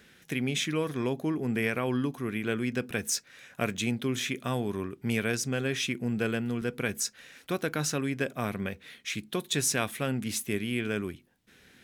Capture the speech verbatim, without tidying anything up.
trimișilor locul unde erau lucrurile lui de preț, argintul și aurul, mirezmele și undelemnul de preț, toată casa lui de arme și tot ce se afla în vistieriile lui.